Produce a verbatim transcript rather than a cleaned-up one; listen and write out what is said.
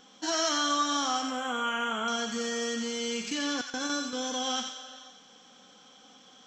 معدن كبره